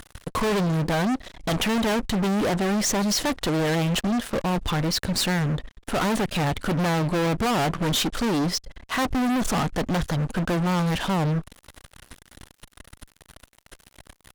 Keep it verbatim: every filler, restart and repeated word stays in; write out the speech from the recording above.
accordingly done, and turned out to be a very satisfactory arrangement for all parties concerned, for either cat could now go abroad when she pleased, happy in the thought that nothing could go wrong at home.